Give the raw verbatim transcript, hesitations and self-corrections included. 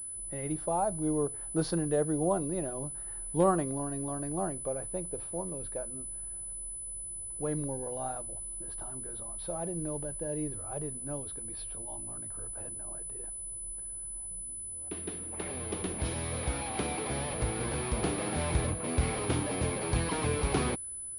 In eighty-five, we were listening to everyone, you know, learning, learning, learning, learning. But I think the formula's gotten way more reliable as time goes on. So I didn't know about that either. I didn't know it was going to be such a long learning curve. I had no idea.